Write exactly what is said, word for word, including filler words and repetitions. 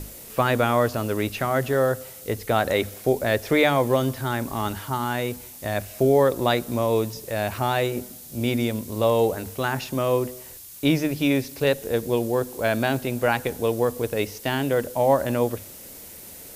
five hours on the recharger. It's got a, four, a three hour runtime on high, uh, four light modes, uh, high, medium, low, and flash mode. Easy to use clip. It will work, uh, mounting bracket will work with a standard or an over